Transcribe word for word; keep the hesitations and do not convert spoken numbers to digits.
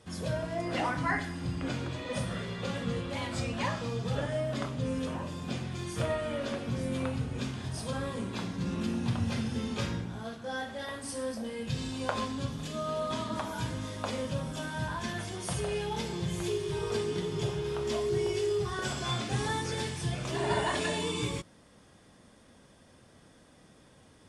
The arm part. There you go. I've got dancers maybe on the floor. With a eyes will see you, see you. Only you have my magic to play.